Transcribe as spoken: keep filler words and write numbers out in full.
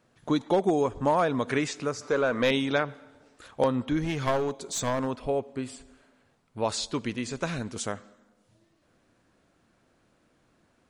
Kuid kogu maailma kristlastele, meile on tühi haud saanud hoopis vastupidise tähenduse.